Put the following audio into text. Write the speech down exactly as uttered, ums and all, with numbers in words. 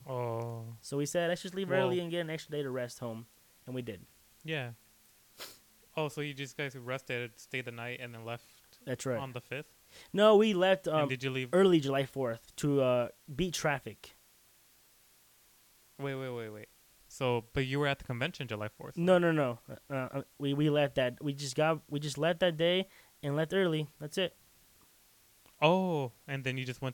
Oh. So we said, let's just leave well, early and get an extra day to rest home. And we did. Yeah. Oh, so you just guys rested, stayed the night, and then left That's right. on the fifth? No, we left um, did you leave? early July fourth to uh, beat traffic. Wait, wait, wait, wait. So, but you were at the convention July fourth? No, no, no. Uh, we we left that. We just got. We just left that day and left early. That's it. Oh, and then you just went